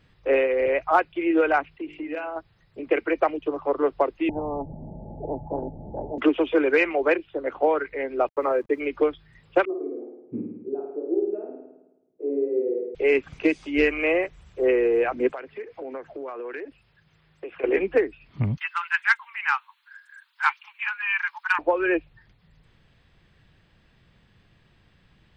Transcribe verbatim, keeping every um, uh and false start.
eh, ha adquirido elasticidad, interpreta mucho mejor los partidos, incluso se le ve moverse mejor en la zona de técnicos. La segunda eh, es que tiene, eh, a mí me parece, unos jugadores excelentes. Uh-huh. Y es donde se ha combinado la astucia de recuperar jugadores